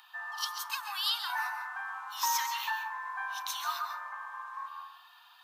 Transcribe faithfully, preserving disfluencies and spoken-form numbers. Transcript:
生きてもいいの？一緒に生きよう。